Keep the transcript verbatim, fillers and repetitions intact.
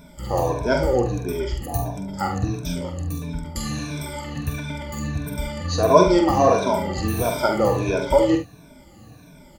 پانزده اردیبهشت ماه تمدید شد. سرای مهارت آموزی و خلاقیت‌های